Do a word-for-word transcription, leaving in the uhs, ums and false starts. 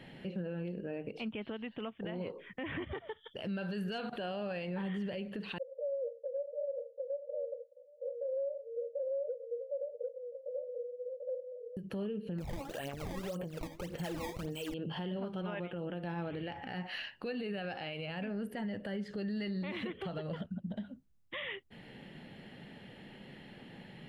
ايش ما جبت الدرجة دي. انت هتودي الطلاب في ده. و... ما بالظبط اه يعني ما حدش بقى يكتب حاجة. الطالب في المحاضرة يعني هو كان بيكتب هل هو كان نايم، هل هو طلع هزاري. بره ورجع ولا لأ، كل ده بقى يعني عارف بصي هنقطعيش كل الطلبة.